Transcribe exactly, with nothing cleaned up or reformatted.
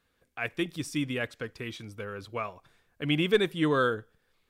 I think you see the expectations there as well. I mean, even if you were